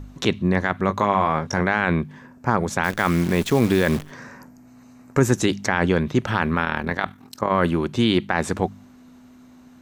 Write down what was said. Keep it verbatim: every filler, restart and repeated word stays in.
กิจนะครับแล้วก็ทางด้านภาคอุตสาหกรรมในช่วงเดือนพฤศจิกายนที่ผ่านมานะครับก็อยู่ที่ แปดสิบหก